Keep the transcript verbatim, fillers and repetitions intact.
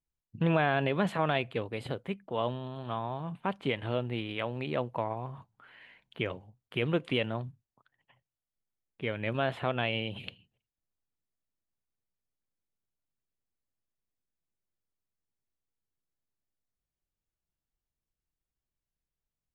Nhưng mà nếu mà sau này kiểu cái sở thích của ông nó phát triển hơn thì ông nghĩ ông có kiểu kiếm được tiền không? Kiểu nếu mà sau này.